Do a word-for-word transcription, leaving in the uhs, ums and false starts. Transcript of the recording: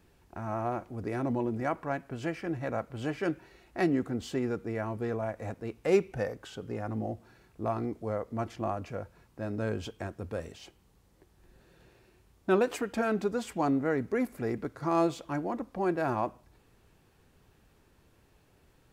uh, with the animal in the upright position, head up position, and you can see that the alveoli at the apex of the animal lung were much larger than those at the base. Now let's return to this one very briefly, because I want to point out